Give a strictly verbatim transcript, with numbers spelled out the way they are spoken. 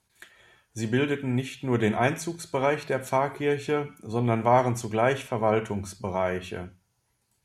Sie bildeten nicht nur den Einzugsbereich der Pfarrkirche, sondern waren zugleich Verwaltungsbereiche.